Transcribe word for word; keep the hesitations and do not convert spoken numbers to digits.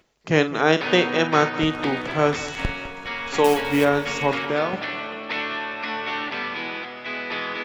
Can I take M R T to Parc Sovereign Hotel?